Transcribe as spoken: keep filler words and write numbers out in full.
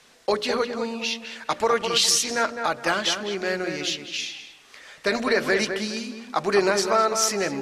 Otěhotníš a porodíš syna a dáš mu jméno Ježíš. Ten bude veliký a bude nazván synem